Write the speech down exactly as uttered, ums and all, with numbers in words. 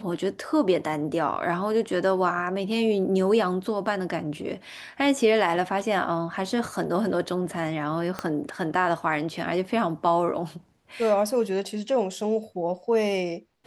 我觉得特别单调，然后就觉得哇，每天与牛羊作伴的感觉。但是其实来了发现，嗯，还是很多很多中餐，然后有很很大的华人圈，而且非常包容。对，而且我觉得其实这种生活会